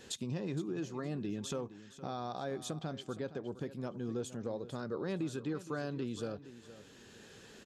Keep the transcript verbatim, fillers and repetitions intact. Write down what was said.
asking, hey, who is Randy? And so uh, I sometimes forget that we're picking up new listeners all the time. But Randy's a dear friend. He's a